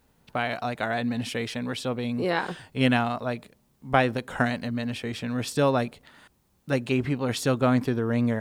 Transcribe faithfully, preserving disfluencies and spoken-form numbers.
by like our administration. We're still being, yeah. you know, like by the current administration. We're still like, like gay people are still going through the ringer